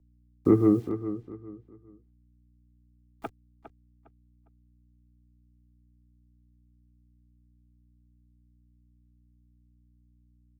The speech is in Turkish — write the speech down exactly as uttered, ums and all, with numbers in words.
Hı hı, hı hı, hı hı, hı hı.